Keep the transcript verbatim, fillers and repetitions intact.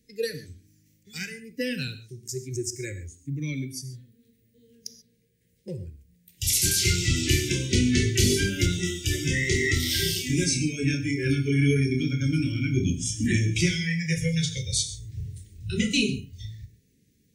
την κρέμουν. Άρα η μητέρα του ξεκίνησε τις κρέμες, την πρόληψη. Πάμε. Να σου πω γιατί ένα πολύ γρήγορο γιατί κότα καμένο, ανέκδοτο. Ποια είναι η διαφορά μιας κότας? Με τι?